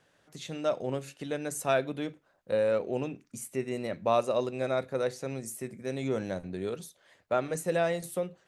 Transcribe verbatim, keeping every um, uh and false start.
dışında onun fikirlerine saygı duyup e, onun istediğini, bazı alıngan arkadaşlarımız istediklerini yönlendiriyoruz. Ben mesela en son